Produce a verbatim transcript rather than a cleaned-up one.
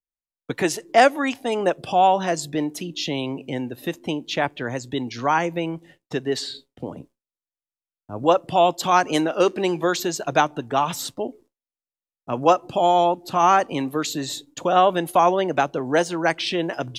Because everything that Paul has been teaching in the fifteenth chapter has been driving to this point. Uh, what Paul taught in the opening verses about the gospel, uh, what Paul taught in verses twelve and following about the resurrection of